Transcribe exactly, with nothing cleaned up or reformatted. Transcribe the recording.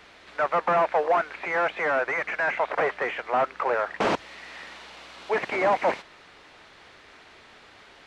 November Alpha one, Sierra Sierra, the International Space Station, loud and clear. Whiskey Alpha